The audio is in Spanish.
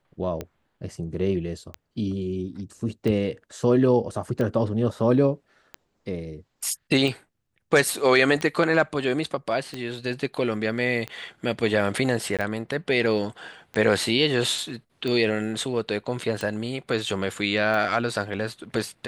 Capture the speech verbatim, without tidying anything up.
Wow, es increíble eso. ¿Y, y fuiste solo, o sea, fuiste a los Estados Unidos solo? Eh, Sí, pues obviamente con el apoyo de mis papás, ellos desde Colombia me, me apoyaban financieramente, pero, pero sí, ellos tuvieron su voto de confianza en mí, pues yo me fui a, a Los Ángeles, pues